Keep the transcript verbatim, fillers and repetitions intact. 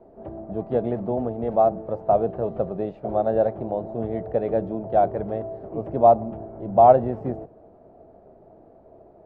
जो कि अगले दो महीने बाद प्रस्तावित है उत्तर प्रदेश में। माना जा रहा है कि मानसून हिट करेगा जून के आखिर में, उसके बाद बाढ़ जैसी